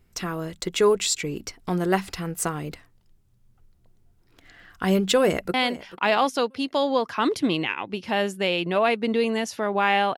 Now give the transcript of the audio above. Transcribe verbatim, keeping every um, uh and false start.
Tower to George Street on the left-hand side. I enjoy it. And I also, people will come to me now because they know I've been doing this for a while